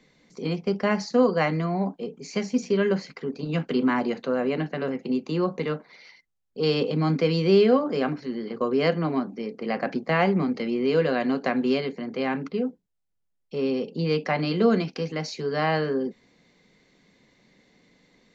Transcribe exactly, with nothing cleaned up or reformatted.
En este caso ganó, eh, ya se hicieron los escrutinios primarios, todavía no están los definitivos, pero eh, en Montevideo, digamos, el, el gobierno de, de la capital, Montevideo, lo ganó también el Frente Amplio, eh, y de Canelones, que es la ciudad